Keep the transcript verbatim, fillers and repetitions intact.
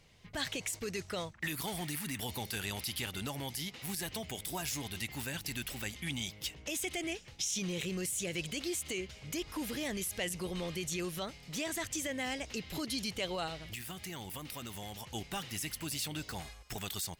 Parc Expo de Caen. Le grand rendez-vous des brocanteurs et antiquaires de Normandie vous attend pour trois jours de découvertes et de trouvailles uniques. Et cette année, Chiner rime aussi avec déguster. Découvrez un espace gourmand dédié aux vins, bières artisanales et produits du terroir. Du vingt et un au vingt-trois novembre au Parc des Expositions de Caen. Pour votre santé.